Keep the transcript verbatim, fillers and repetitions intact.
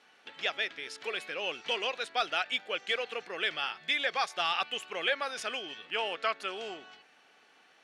Diabetes, colesterol, dolor de espalda y cualquier otro problema. Dile basta a tus problemas de salud. Yo, Doctor Wu.